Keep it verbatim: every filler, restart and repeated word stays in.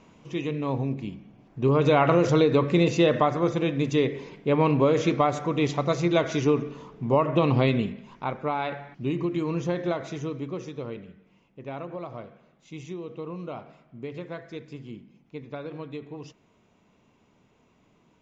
গোষ্ঠীর জন্য হুমকি। দু হাজার আঠারো সালে দক্ষিণ এশিয়ায় পাঁচ বছরের নিচে এমন বয়সী পাঁচ কোটি সাতাশি লাখ শিশুর বর্ধন হয়নি, আর প্রায় দুই কোটি উনষাট লাখ শিশু বিকশিত হয়নি। এতে আরও বলা হয়, শিশু ও তরুণরা বেঁচে থাকছে ঠিকই, কিন্তু তাদের মধ্যে খুব